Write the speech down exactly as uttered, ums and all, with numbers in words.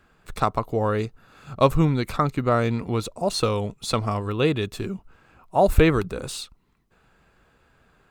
Kapakwari, of whom the concubine was also somehow related to, all favored this.